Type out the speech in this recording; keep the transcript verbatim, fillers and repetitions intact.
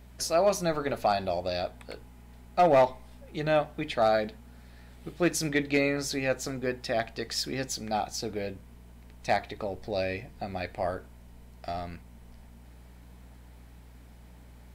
I was never going to find all that, but oh well. You know, we tried. We played some good games, we had some good tactics, we had some not so good tactical play on my part. Um,